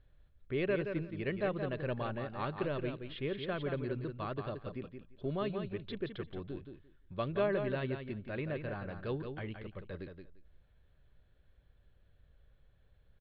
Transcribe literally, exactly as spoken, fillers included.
பேரரசின் இரண்டாவது நகரமான ஆக்ராவை ஷேர் ஷாவிடமிருந்து பாதுகாப்பதில் ஹுமாயூன் வெற்றி பெற்றபோது, வங்காள விலாயத்தின் தலைநகரான கவுர் அழிக்கப்பட்டது.